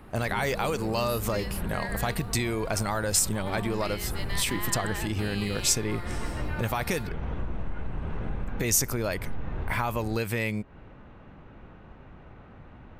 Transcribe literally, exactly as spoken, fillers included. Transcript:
And like I, I would love like, you know, if I could do as an artist, you know, I do a lot of street photography here in New York City. And if I could basically like have a living